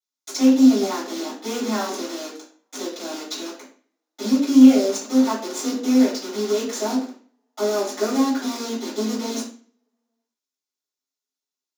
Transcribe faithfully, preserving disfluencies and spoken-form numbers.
Taking a nap in that big house of his, said Johnny Chuck. And if he is, we'll have to sit here until he wakes up, or else go back home and eat a nice